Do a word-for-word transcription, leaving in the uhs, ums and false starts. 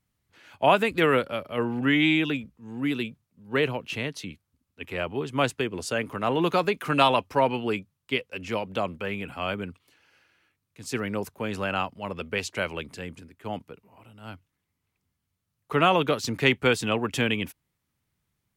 I think they're a, a really, really red-hot chance here, the Cowboys. Most people are saying Cronulla. Look, I think Cronulla probably get the job done being at home, and considering North Queensland aren't one of the best travelling teams in the comp, but I don't know. Cronulla got some key personnel returning in